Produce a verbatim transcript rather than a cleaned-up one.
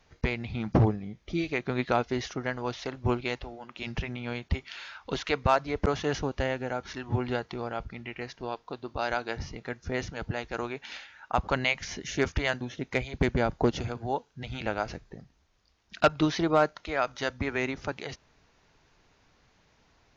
पे नहीं भूलनी, ठीक है, क्योंकि काफ़ी स्टूडेंट वो सिल भूल गए तो उनकी एंट्री नहीं हुई थी। उसके बाद ये प्रोसेस होता है, अगर आप सिल भूल जाते हो और आपकी एंट्री टेस्ट, तो आपको दोबारा अगर सेकंड फेज में अप्लाई करोगे, आपको नेक्स्ट शिफ्ट या दूसरी कहीं पे भी आपको जो है वो नहीं लगा सकते। अब दूसरी बात कि आप जब भी वेरीफाई